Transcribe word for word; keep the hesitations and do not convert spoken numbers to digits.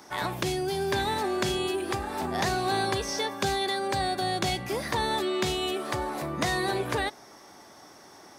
I'm feeling lonely. Oh, I wish I find a lover that could hurt me. Now I'm crying.